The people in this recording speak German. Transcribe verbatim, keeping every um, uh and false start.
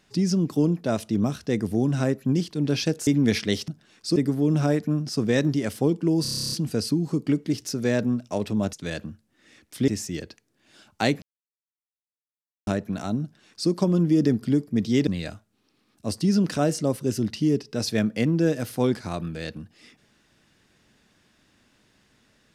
Aus diesem Grund darf die Macht der Gewohnheiten nicht unterschätzt werden. Legen wir schlechte so die Gewohnheiten, so werden die erfolglosen Versuche, glücklich zu werden, automatisiert werden. Pflichtisiert. Eigene Gewohnheiten an, so kommen wir dem Glück mit jedem näher. Aus diesem Kreislauf resultiert, dass wir am Ende Erfolg haben werden.